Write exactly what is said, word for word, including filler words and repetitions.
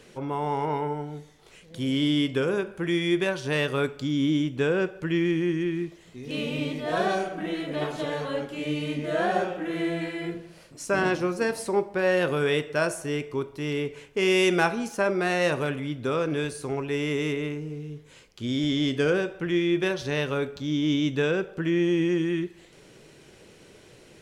Qui de plus, bergère, qui de plus? Qui de plus, bergère, qui de plus? Saint Joseph son père est à ses côtés, et Marie sa mère lui donne son lait. Qui de plus, bergère, qui de plus?